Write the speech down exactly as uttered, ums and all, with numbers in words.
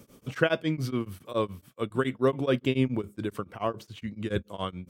the trappings of, of a great roguelike game with the different power-ups that you can get on